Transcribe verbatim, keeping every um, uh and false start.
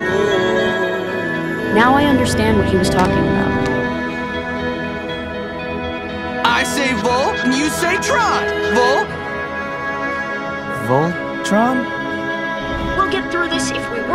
Now I understand what he was talking about. I say Vol, and you say Tron. Vol? Voltron? We'll get through this if we